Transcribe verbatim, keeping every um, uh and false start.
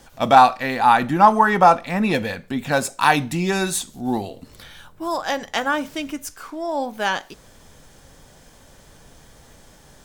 about A I. Do not worry about any of it because ideas rule. Well, and, and I think it's cool that